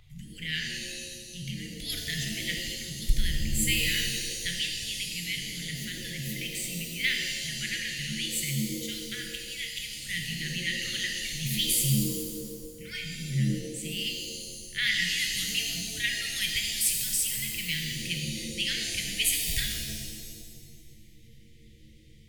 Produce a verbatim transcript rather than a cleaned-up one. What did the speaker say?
dura y que no importa, yo me lastimo a costa de lo que sea, también tiene que ver con la falta de flexibilidad. La palabra te lo dice. Yo, ah, qué vida, qué dura que la vida. No, la vida es difícil. No es dura, ¿sí? Ah, la vida conmigo es dura. No, he tenido situaciones que me han, que, digamos que me hubiese gustado